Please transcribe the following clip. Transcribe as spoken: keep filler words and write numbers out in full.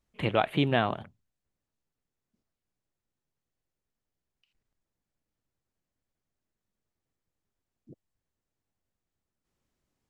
Thể loại phim nào ạ?